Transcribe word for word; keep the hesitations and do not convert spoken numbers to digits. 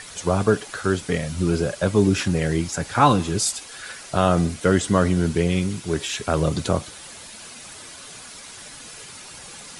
Robert Kurzban, who is an evolutionary psychologist, um, very smart human being, which I love to talk